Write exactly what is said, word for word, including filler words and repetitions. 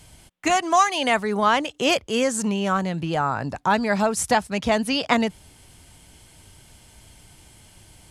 Good morning, everyone. It is Neon and Beyond. I'm your host, Steph McKenzie, and it's